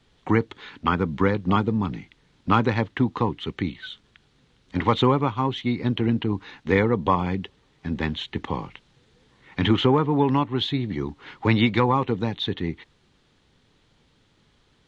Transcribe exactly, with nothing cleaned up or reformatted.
grip neither bread neither money, neither have two coats apiece. And whatsoever house ye enter into, there abide, and thence depart. And whosoever will not receive you, when ye go out of that city,